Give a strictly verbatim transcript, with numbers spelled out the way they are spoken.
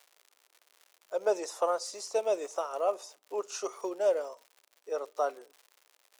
Ama di tefransist ama di taɛrabt ur ttcuḥḥun ara iṛeṭṭalen.